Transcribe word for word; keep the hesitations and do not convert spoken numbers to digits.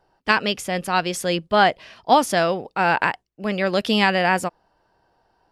That makes sense, obviously. But also, uh, when you're looking at it as a